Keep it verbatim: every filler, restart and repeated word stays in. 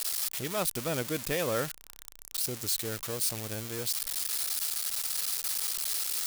He must have been a good tailor, said the Scarecrow, somewhat envious.